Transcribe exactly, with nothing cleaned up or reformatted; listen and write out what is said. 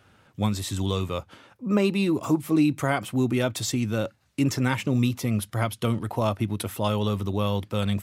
once this is all over. Maybe, hopefully, perhaps we'll be able to see that international meetings perhaps don't require people to fly all over the world burning